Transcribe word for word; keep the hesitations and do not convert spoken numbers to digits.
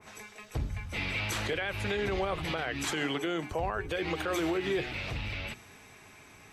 Good afternoon and welcome back to Lagoon Park. Dave McCurley with you.